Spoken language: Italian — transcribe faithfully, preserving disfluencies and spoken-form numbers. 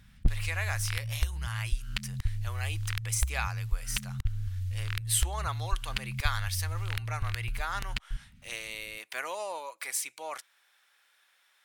perché ragazzi è una hit, è una hit bestiale questa. Eh, suona molto americana, sembra proprio un brano americano, eh, però che si porta